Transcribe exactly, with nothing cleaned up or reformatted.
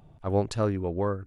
I won't tell you a word.